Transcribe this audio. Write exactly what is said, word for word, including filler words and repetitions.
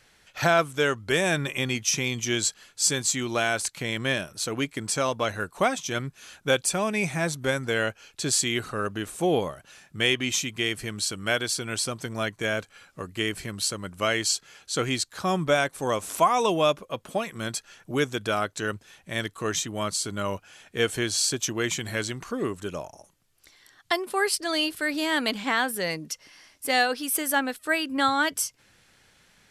Have there been any changes since you last came in? So we can tell by her question that Tony has been there to see her before. Maybe she gave him some medicine or something like that, or gave him some advice. So he's come back for a follow-up appointment with the doctor. And of course, she wants to know if his situation has improved at all. Unfortunately for him, it hasn't. So he says, I'm afraid not.